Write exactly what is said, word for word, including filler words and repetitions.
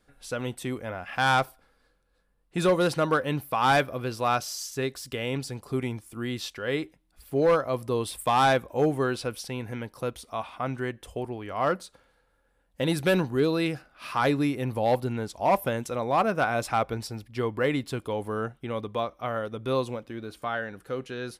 seventy-two and a half. He's over this number in five of his last six games, including three straight. Four of those five overs have seen him eclipse one hundred total yards. And he's been really highly involved in this offense, and a lot of that has happened since Joe Brady took over. You know, the Buc- or the Bills went through this firing of coaches.